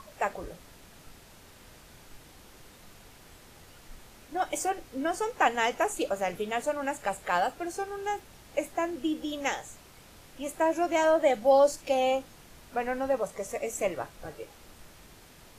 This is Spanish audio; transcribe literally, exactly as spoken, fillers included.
obstáculos. No, son, no son tan altas, sí, o sea, al final son unas cascadas, pero son unas, están divinas. Y estás rodeado de bosque, bueno, no de bosque, es, es selva, más bien.